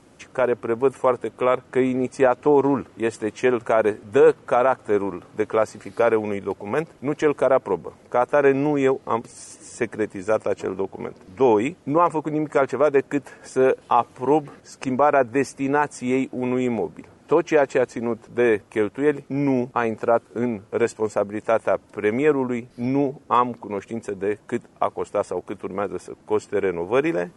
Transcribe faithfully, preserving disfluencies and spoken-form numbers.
care prevăd foarte clar că inițiatorul este cel care dă caracterul de clasificare unui document, nu cel care aprobă. Ca atare nu eu am secretizat acel document. Doi, nu am făcut nimic altceva decât să aprob schimbarea destinației unui imobil. Tot ceea ce a ținut de cheltuieli nu a intrat în responsabilitatea premierului, nu am cunoștință de cât a costat sau cât urmează să coste renovările.